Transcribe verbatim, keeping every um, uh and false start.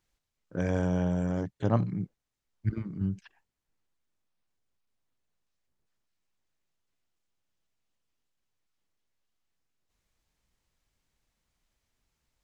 آه كلام. م- م.